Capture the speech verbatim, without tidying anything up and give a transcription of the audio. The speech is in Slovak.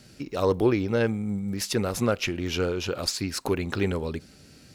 Ale boli iné, vy ste naznačili, že, že asi skôr inklinovali.